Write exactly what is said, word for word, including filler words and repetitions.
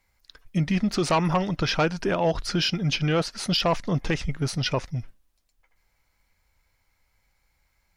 In diesem Zusammenhang unterscheidet er auch zwischen Ingenieurswissenschaften und Technikwissenschaften.